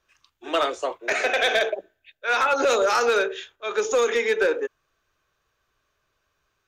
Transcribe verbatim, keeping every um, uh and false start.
مرة صح هذا هذا كستور كي كده